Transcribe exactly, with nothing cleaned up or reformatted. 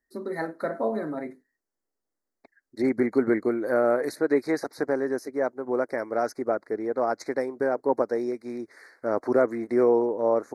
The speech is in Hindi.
तो कोई हेल्प कर पाओगे हमारी? जी बिल्कुल बिल्कुल। इसमें देखिए, सबसे पहले जैसे कि आपने बोला कैमरास की बात करी है, तो आज के टाइम पे आपको पता ही है कि पूरा वीडियो और